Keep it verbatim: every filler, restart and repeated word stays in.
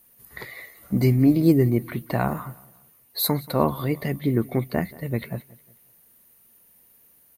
Des milliers d'années plus tard, Centaure rétablit le contact avec la Terre.